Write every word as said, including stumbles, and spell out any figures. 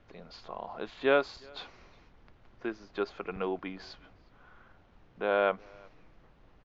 to install. It's just, this is just for the newbies. The